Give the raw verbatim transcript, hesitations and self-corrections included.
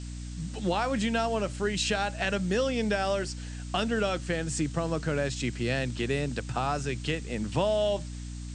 Why would you not want a free shot at a million dollars? Underdog Fantasy, promo code S G P N. Get in, deposit, get involved.